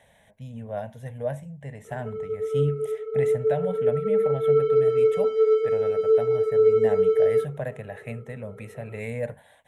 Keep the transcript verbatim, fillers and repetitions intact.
activa, entonces lo hace interesante y así presentamos la misma información que tú me has dicho, pero la tratamos de hacer dinámica. Eso es para que la gente lo empiece a leer